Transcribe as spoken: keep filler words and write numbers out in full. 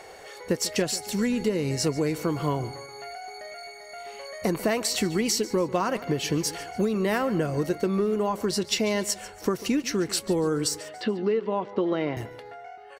that's just three days away from home. And thanks to recent robotic missions, we now know that the moon offers a chance for future explorers to live off the land,